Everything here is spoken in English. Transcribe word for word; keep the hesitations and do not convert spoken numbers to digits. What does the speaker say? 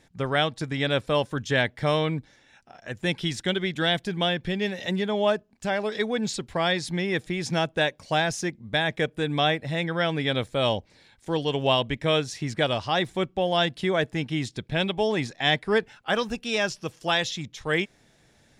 the route to the N F L for Jack Coan. I think he's going to be drafted, in my opinion. And you know what, Tyler? It wouldn't surprise me if he's not that classic backup that might hang around the N F L for a little while, because he's got a high football I Q. I think he's dependable. He's accurate. I don't think he has the flashy trait